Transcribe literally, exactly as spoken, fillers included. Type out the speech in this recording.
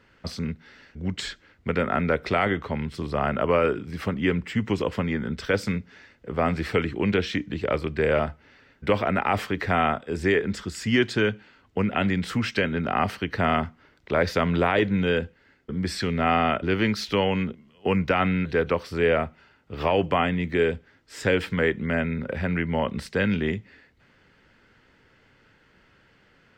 gut miteinander klargekommen zu sein. Aber sie von ihrem Typus, auch von ihren Interessen, waren sie völlig unterschiedlich. Also der doch an Afrika sehr interessierte und an den Zuständen in Afrika gleichsam leidende Missionar Livingstone und dann der doch sehr raubeinige Self-Made Man Henry Morton Stanley.